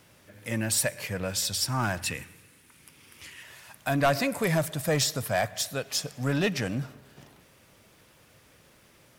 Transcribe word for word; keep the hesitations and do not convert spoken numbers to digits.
in a secular society. And I think we have to face the fact that religion